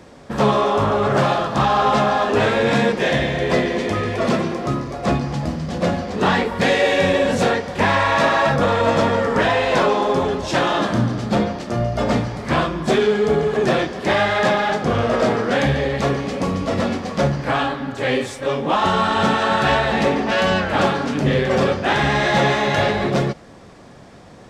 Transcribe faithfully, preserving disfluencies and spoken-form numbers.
For a holiday, life is a cabaret, old chum. Come to the cabaret. Come taste the wine. Come hear the band.